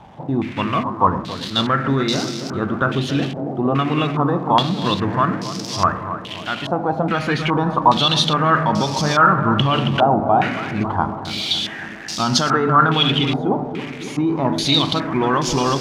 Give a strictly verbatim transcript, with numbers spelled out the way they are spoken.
ই উৎপন্ন কৰে number two এয়া ইয়া দুটা কৈছিলে তুলনামূলকভাৱে কম প্ৰদূষণ হয় তাৰপিছত কোৱেশ্চনটো আছে ষ্টুডেন্টস অজন স্তৰৰ অৱক্ষয়ৰ ৰোধৰ দুটা উপায় লিখা আনসাৰটো এই ধৰণে মই লিখি দিছো সি এফ সি অৰ্থাৎ ক্লোৰোফ্লোৰো